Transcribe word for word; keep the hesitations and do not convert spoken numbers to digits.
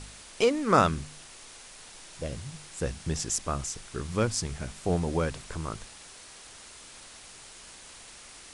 In, Mum." "Then," said Missus Sparsit, reversing her former word of command,